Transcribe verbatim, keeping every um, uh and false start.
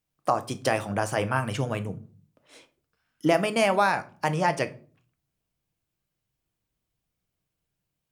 ต่อจิตใจของดาไซมากในช่วงวัยหนุ่มและไม่แน่ว่าอันนี้อาจจะ